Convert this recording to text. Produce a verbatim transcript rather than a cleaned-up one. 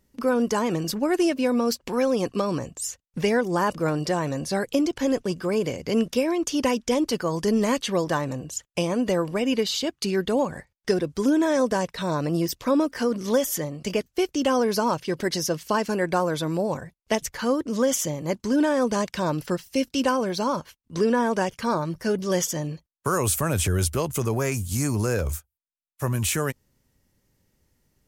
Lab-grown diamonds worthy of your most brilliant moments. Their lab-grown diamonds are independently graded and guaranteed identical to natural diamonds, and they're ready to ship to your door. Go to Blue Nile dot com and use promo code LISTEN to get fifty dollars off your purchase of five hundred dollars or more. That's code LISTEN at Blue Nile dot com for fifty dollars off. Blue Nile dot com, code LISTEN. Burrow's furniture is built for the way you live. From ensuring...